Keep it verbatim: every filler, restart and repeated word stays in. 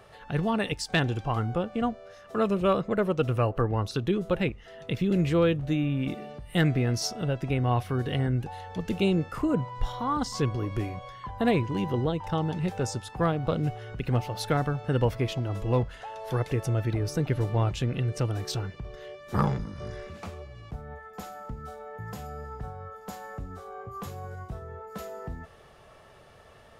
I'd want it expanded upon, but, you know, whatever, whatever the developer wants to do. But hey, if you enjoyed the ambience that the game offered and what the game could possibly be, then hey, leave a like, comment, hit the subscribe button, become a subscriber, hit the notification down below for updates on my videos. Thank you for watching, and until the next time.